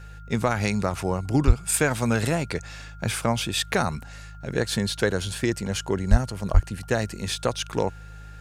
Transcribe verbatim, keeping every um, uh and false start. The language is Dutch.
in Waarheen Waarvoor broeder Ver van der Rijken. Hij is Franciscaan. Hij werkt sinds tweeduizend veertien als coördinator van de activiteiten in Stadsklooster